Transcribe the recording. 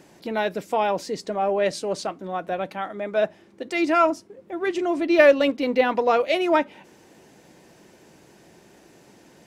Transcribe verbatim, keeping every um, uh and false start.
you know, the file system O S or something like that. I can't remember the details. Original video linked in down below. Anyway,